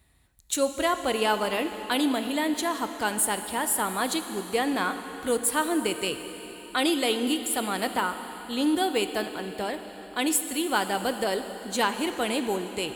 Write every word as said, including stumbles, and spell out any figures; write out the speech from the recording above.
चोप्रा पर्यावरण आणि महिलांच्या हक्कांसारख्या सामाजिक मुद्द्यांना प्रोत्साहन देते आणि लैंगिक समानता, लिंग वेतन अंतर आणि स्त्रीवादाबद्दल जाहीरपणे बोलते.